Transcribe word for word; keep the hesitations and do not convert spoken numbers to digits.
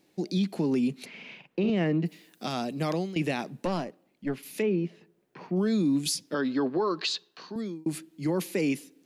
equally. And uh, not only that, but your faith proves, or your works prove your faith